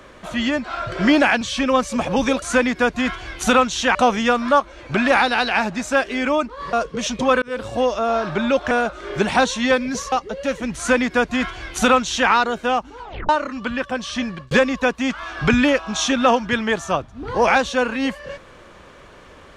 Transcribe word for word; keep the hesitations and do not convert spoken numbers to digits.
فين من عن الشينوانس محظوظين القسانيتاتيت تسران الشيع قضيانا باللي على على عهد سائرون باش نتورد خو البلوك ذي الحاشيه النساء التلفن السانيتاتيت تسران الشعارثه قرن باللي قنشين بالدانيتاتيت باللي نشيل لهم بالمرصاد وعاش الريف.